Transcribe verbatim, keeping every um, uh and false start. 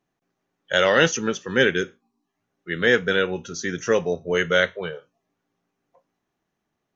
Had our instruments permitted it, we may have been able to see the trouble way back when.